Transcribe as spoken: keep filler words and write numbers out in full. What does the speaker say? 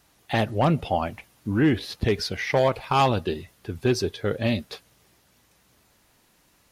At one point, Ruth takes a short holiday to visit her aunt.